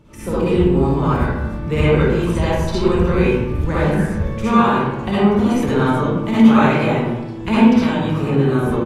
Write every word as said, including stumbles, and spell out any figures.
So-called warm water. They release steps two and three, rinse, dry, and replace the nozzle, and try again. Anytime you clean the nozzle,